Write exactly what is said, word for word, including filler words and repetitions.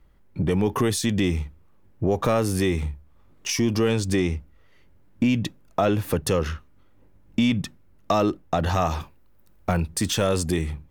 Democracy Day, Workers' Day, Children's Day, Eid al-Fitr, Eid al-Adha, and Teachers' Day.